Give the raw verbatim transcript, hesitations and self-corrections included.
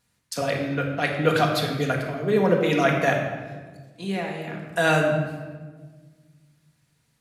to like look, like look up to and be like, oh, I really want to be like them. Yeah, yeah. Um,